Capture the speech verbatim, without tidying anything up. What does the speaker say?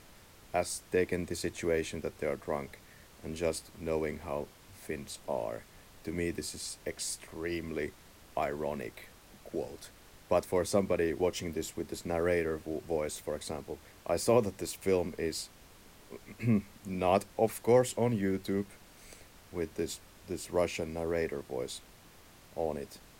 has taken the situation that they are drunk and just knowing how Finns are. To me, this is extremely ironic quote. But for somebody watching this with this narrator vo- voice, for example, I saw that this film is not, of course, on YouTube with this this Russian narrator voice on it.